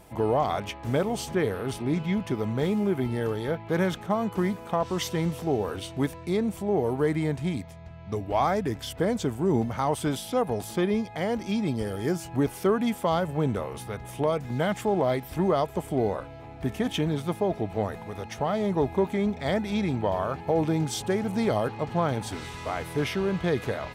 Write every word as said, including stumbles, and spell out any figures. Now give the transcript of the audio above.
garage, metal stairs lead you to the main living area that has concrete copper-stained floors with in-floor radiant heat. The wide, expansive room houses several sitting and eating areas with thirty-five windows that flood natural light throughout the floor. The kitchen is the focal point with a triangle cooking and eating bar holding state-of-the-art appliances by Fisher and Paykel.